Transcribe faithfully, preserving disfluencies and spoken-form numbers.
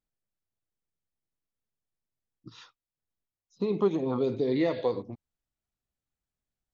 Sim, pois, em teoria pode